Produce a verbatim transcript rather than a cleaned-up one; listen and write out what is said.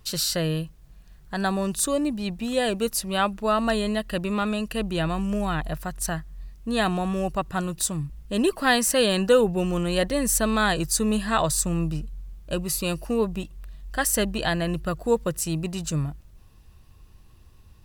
hyehyɛ. Anamontuo ne bibia e betumi aboa ama yenya kabi ma menka bi amamu a efata ni amamu papa no tum. Eni kwan se yende ubomu no yede nsɛm a etumi ha ɔsom bi, abusuakuo bi, kasa bi ananipakuo pɔtee bi di dwuma.